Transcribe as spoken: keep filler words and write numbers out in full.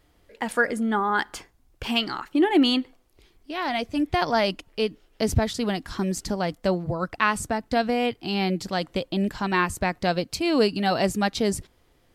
effort is not paying off. You know what I mean? Yeah, and I think that like it, especially when it comes to like the work aspect of it and like the income aspect of it too, it, you know, as much as